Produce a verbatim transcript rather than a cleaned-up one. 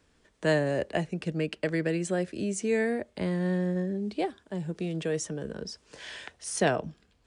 that I think could make everybody's life easier. And yeah, I hope you enjoy some of those. So